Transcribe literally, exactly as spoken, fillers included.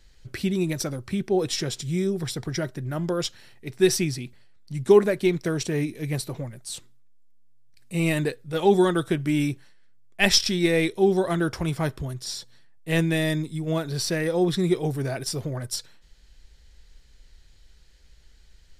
competing against other people. It's just you versus the projected numbers. It's this easy. You go to that game Thursday against the Hornets, and the over-under could be S G A over under twenty-five points. And then you want to say, oh, he's going to get over that. It's the Hornets.